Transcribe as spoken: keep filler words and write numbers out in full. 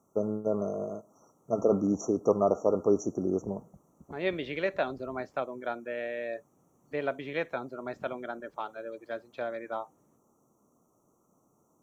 prendere un'altra bici, tornare a fare un po' di ciclismo. Ma io in bicicletta non sono mai stato un grande, della bicicletta non sono mai stato un grande fan, devo dire la sincera verità.